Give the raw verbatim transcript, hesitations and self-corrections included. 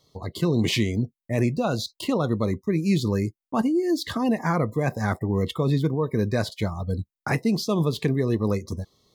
a killing machine, and he does kill everybody pretty easily, but he is kind of out of breath afterwards because he's been working a desk job, and I think some of us can really relate to that.